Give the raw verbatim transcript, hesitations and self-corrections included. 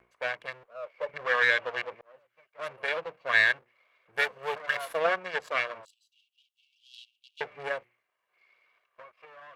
back in uh, February, I believe it was, unveiled a plan that would reform the asylum system. We have